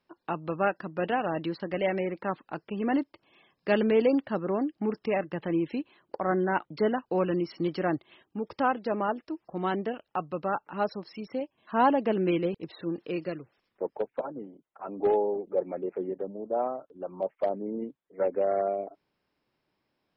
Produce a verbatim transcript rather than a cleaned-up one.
Abbabaa Kabbadaa raadiyoo sagalee Ameerikaaf akka himanitti galmeeleen kabroon murtee argatanii fi qorannaa jala oolanis ni jiran. Muktaar Jamaaltu Komaandar Abbabaa haasofsiisee haala galmeelee ibsuun eegalu. Tokkoffaan aangoo garmalee fayyadamuudha. Lammaffaan ragaa